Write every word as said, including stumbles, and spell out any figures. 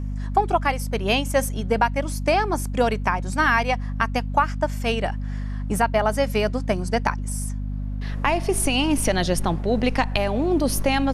Vão trocar experiências e debater os temas prioritários na área até quarta-feira. Isabela Azevedo tem os detalhes. A eficiência na gestão pública é um dos temas